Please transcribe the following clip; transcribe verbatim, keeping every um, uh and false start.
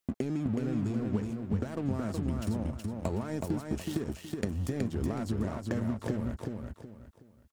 Emmy winner lean away. Battle lines will be drawn. Alliances will shift, and danger lies around every corner.